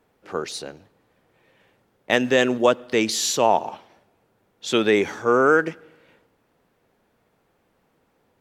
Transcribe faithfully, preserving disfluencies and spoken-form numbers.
person, and then what they saw. So they heard